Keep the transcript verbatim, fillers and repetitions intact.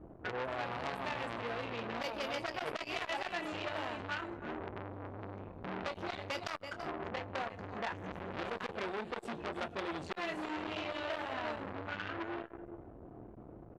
Esta vestido divino. ¿De quién es esa esa canción? ¿De quién? De Top. De Top. De Top. Gracias. Yo te pregunto si por la televisión.